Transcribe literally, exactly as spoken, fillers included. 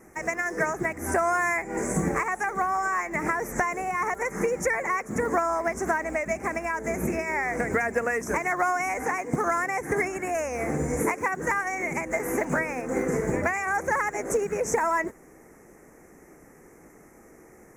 I've been on Girls Next Door. I have a role on House Bunny. I have a featured extra role, which is on a movie coming out this year. Congratulations. And a role is on Piranha three D. It comes out in, in the spring. But I also have a T V show on